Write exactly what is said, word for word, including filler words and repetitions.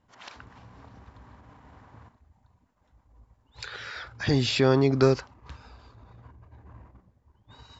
А еще анекдот.